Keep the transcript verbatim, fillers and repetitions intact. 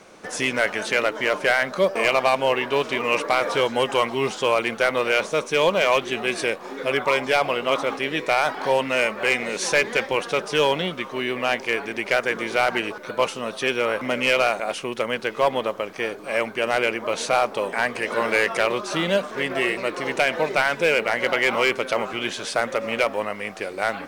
Che c'era qui a fianco, eravamo ridotti in uno spazio molto angusto all'interno della stazione. Oggi invece riprendiamo le nostre attività con ben sette postazioni, di cui una anche dedicata ai disabili che possono accedere in maniera assolutamente comoda perché è un pianale ribassato anche con le carrozzine, quindi un'attività importante anche perché noi facciamo più di sessantamila abbonamenti all'anno.